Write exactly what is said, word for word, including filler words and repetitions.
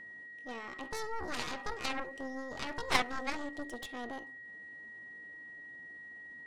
Yeah, I think yeah, I think I would be I think I would be very happy to try that.